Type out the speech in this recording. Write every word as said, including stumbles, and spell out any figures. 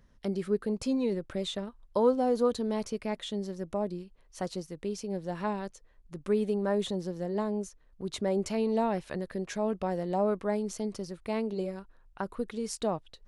And if we continue the pressure, all those automatic actions of the body, such as the beating of the heart, the breathing motions of the lungs, which maintain life and are controlled by the lower brain centers of ganglia, are quickly stopped.